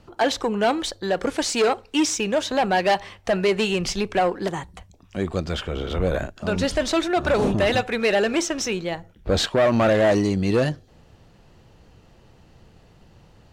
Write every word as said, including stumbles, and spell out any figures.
els cognoms, la professió i, si no se l'amaga, també diguin, si li plau, l'edat. Ui, quantes coses, a veure... Doncs és tan sols una pregunta, eh? La primera, la més senzilla. Pasqual Maragall i Mira.